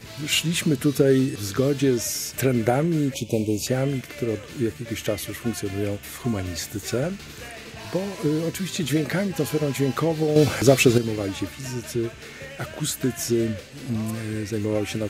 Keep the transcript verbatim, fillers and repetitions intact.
Szliśmy tutaj w zgodzie z trendami czy tendencjami, które od jakiegoś czasu już funkcjonują w humanistyce, bo y, oczywiście dźwiękami, tą sferą dźwiękową zawsze zajmowali się fizycy, akustycy, y, zajmowali się